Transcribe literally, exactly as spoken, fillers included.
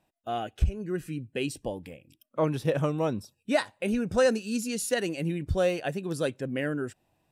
uh, Ken Griffey baseball game. Oh, and just hit home runs. Yeah, and he would play on the easiest setting, and he would play, I think it was like the Mariners